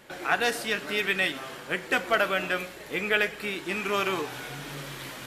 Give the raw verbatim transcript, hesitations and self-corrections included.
அரசியல் தீர்வினை எட்டப்பட வேண்டும். எங்களுக்கு இன்றொரு